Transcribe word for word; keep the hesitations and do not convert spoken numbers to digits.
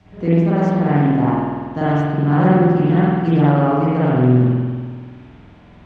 Temps de la serenitat, de l'estimada rutina i de l'odi de la vida.